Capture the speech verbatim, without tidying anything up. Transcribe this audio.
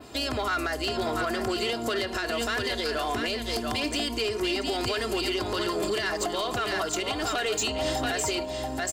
محمدی به عنوان مدیر کل پدافند غیرعامل، مهدی دهقویی به عنوان مدیر کل امور اتباع و مهاجرین خارجی و